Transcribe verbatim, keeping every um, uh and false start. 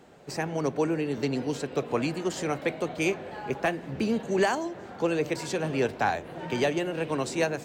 sean monopolio de ningún sector político, sino aspectos que están vinculados con el ejercicio de las libertades, que ya vienen reconocidas de